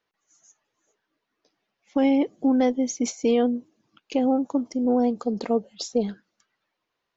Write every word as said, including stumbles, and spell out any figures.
Fue una decisión que aún continúa en controversia.